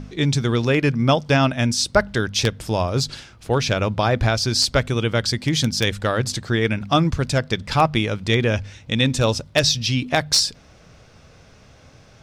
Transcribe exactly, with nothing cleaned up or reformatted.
into the related Meltdown and Spectre chip flaws. Foreshadow bypasses speculative execution safeguards to create an unprotected copy of data in Intel's S G X